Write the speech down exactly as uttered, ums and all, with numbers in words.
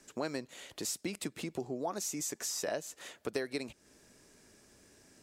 women to speak to people who want to see success, but they're getting